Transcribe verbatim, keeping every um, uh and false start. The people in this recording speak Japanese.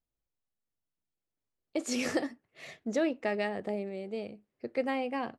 え、違う。ジョイカが題名で、副題が